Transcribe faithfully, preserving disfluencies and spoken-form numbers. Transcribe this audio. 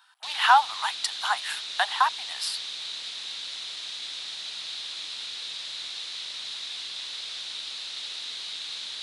We have the right to life and happiness.